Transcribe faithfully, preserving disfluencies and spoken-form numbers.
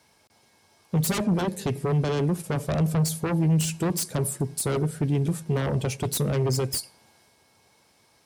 Im Zweiten Weltkrieg wurden bei der Luftwaffe anfangs vorwiegend Sturzkampfflugzeuge für die luftnahe Unterstützung eingesetzt.